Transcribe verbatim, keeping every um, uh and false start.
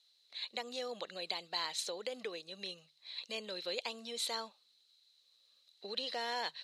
Đang yêu một người đàn bà xấu đen đủi như mình, nên nói với anh như sau. 우리가